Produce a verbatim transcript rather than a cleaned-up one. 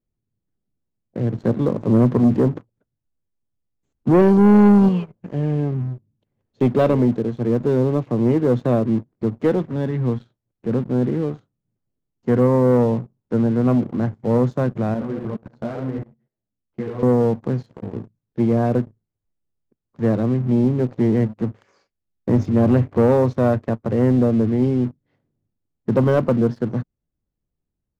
ejercerlo, al menos por un tiempo. Luego, em, sí, claro, me interesaría tener una familia, o sea, m- yo quiero tener hijos, quiero tener hijos, quiero tener una, una esposa, claro, quiero casarme, quiero, pues, criar, criar a mis niños, que, que enseñarles cosas, que aprendan de mí, yo también aprender ciertas cosas.